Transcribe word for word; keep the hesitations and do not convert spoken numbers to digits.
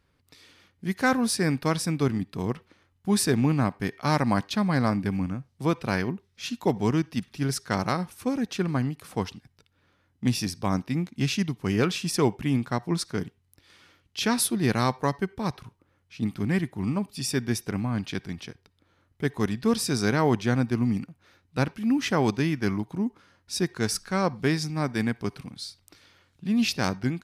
Vicarul se întoarse în dormitor, puse mâna pe arma cea mai la îndemână, vătraiul, și coborâ tiptil scara fără cel mai mic foșnet. missis Bunting ieși după el și se opri în capul scării. Ceasul era aproape patru și întunericul nopții se destrăma încet încet. Pe coridor se zărea o geană de lumină, dar prin ușa odăii de lucru se căsca bezna de nepătruns. Liniștea adâncă